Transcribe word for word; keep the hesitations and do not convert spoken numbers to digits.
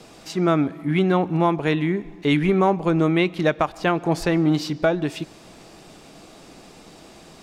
Maximum huit membres élus et huit membres nommés qu'il appartient au conseil municipal de fixer.